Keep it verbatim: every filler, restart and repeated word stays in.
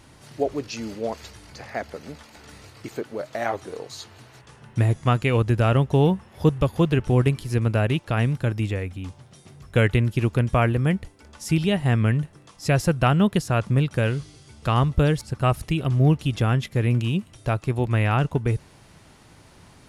what would you want to happen if it were our girls? महकमा के ओहदेदारों को खुद ब खुद रिपोर्टिंग की जिम्मेदारी कायम कर दी जाएगी। कर्टिन की रुकन पार्लियामेंट सीलिया हैमंड सियासतदानों के साथ मिलकर काम पर सकाफती अमूर की जांच करेंगी ताकि वो मयार को बेहतर